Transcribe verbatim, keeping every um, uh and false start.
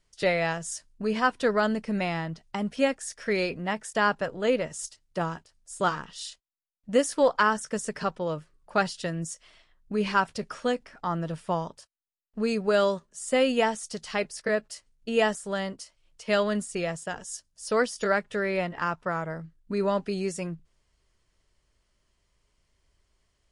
J S, we have to run the command npx create next app at latest dot slash. This will ask us a couple of questions. We have to click on the default. We will say yes to TypeScript, ESLint, Tailwind C S S, source directory, and app router. We won't be using